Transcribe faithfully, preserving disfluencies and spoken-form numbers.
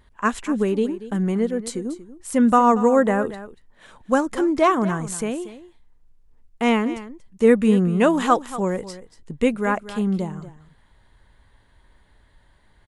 After waiting a minute or two, Simba roared out, "Welcome down, I say!" And, there being no help for it, the big rat came down.